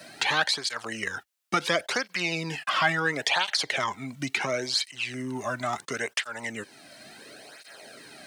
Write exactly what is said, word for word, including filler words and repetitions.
taxes every year. But that could mean hiring a tax accountant because you are not good at turning in your